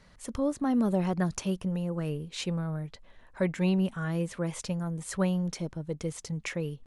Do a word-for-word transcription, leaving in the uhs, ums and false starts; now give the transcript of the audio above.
"Suppose my mother had not taken me away," she murmured, her dreamy eyes resting on the swaying tip of a distant tree.